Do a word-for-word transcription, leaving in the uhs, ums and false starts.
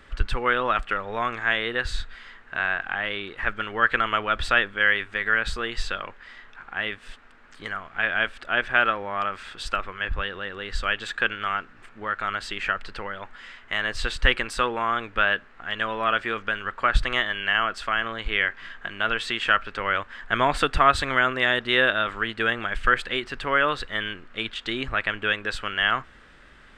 tutorial after a long hiatus. Uh, I have been working on my website very vigorously, so I've, you know, I, I've I've had a lot of stuff on my plate lately, so I just couldn't not work on a C sharp tutorial, and it's just taken so long. But I know a lot of you have been requesting it, and now it's finally here, another C sharp tutorial. I'm also tossing around the idea of redoing my first eight tutorials in H D, like I'm doing this one now.